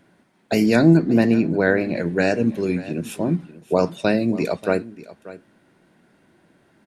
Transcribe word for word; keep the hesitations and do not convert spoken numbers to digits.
A young many wearing a red and blue uniform while playing the upright